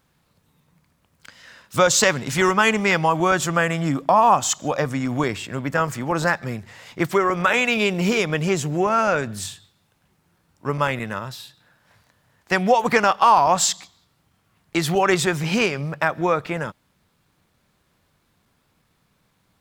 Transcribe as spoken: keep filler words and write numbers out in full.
Verse seven, if you remain in me and my words remain in you, ask whatever you wish and it will be done for you. What does that mean? If we're remaining in him and his words remain in us, then what we're going to ask is what is of him at work in us.